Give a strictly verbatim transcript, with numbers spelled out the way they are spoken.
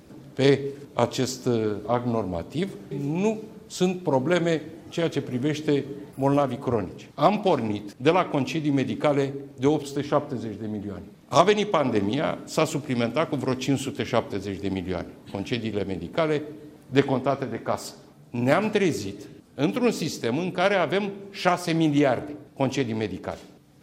pe acest act normativ. Nu sunt probleme ceea ce privește bolnavii cronici. Am pornit de la concedii medicale de opt sute șaptezeci de milioane. A venit pandemia, s-a suplimentat cu vreo cinci sute șaptezeci de milioane. Concediile medicale decontate de casă. Ne-am trezit într-un sistem în care avem șase miliarde concedii medicale.